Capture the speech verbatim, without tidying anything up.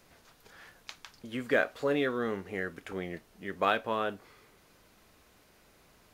you've got plenty of room here between your, your bipod